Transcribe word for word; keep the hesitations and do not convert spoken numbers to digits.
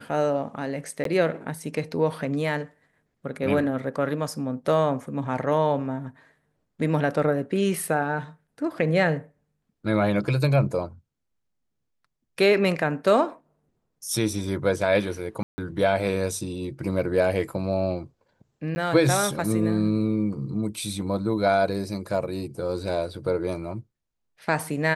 viajado al exterior, así que estuvo genial, porque Claro. bueno, recorrimos un montón, fuimos a Roma, vimos la Torre de Pisa, estuvo genial. Me imagino que les encantó. ¿Qué me encantó? Sí, sí, sí, pues a ellos, eh, como el viaje, así, primer viaje, como, No, pues, estaban fascinados. mm, muchísimos lugares en carrito, o sea, súper bien, ¿no?